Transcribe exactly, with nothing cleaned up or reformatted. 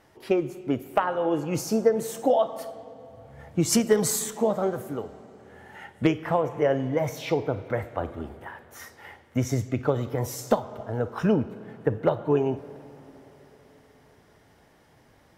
Kids with fallows, you see them squat. You see them squat on the floor because they are less short of breath by doing that. This is because you can stop and occlude the blood going in.